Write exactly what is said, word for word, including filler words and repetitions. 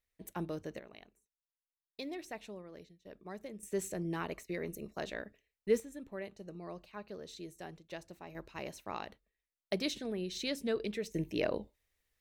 on both of their lands. In their sexual relationship, Martha insists on not experiencing pleasure. This is important to the moral calculus she has done to justify her pious fraud. Additionally, she has no interest in Theo.